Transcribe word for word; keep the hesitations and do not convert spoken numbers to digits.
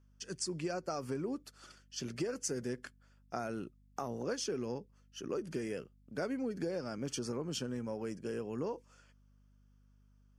את סוגיית האבלות של גר צדק על ההורה שלו שלא יתגייר. גם אם הוא יתגייר, האמת שזה לא משנה אם ההורה יתגייר או לא,